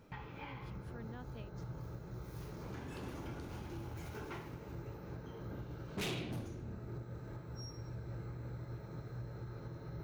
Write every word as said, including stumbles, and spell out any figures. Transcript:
For nothing.